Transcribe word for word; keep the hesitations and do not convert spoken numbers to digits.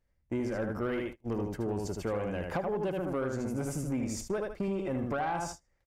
These are great little tools to throw in there. A couple of different versions. This is the split pea and brass.